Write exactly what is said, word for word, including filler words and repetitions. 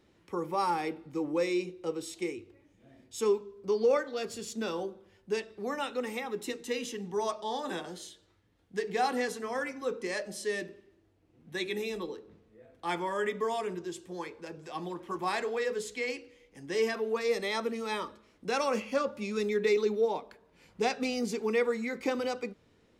provide the way of escape. So the Lord lets us know that we're not going to have a temptation brought on us that God hasn't already looked at and said, they can handle it. I've already brought them to this point. I'm going to provide a way of escape, and they have a way, an avenue out. That ought to help you in your daily walk. That means that whenever you're coming up